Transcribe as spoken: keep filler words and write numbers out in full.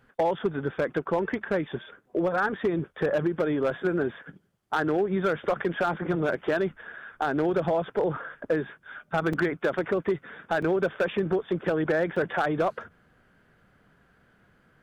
Also the defective concrete crisis. What I'm saying to everybody listening is, I know you are stuck in traffic in Letterkenny. I know the hospital is having great difficulty. I know the fishing boats in Killybegs are tied up.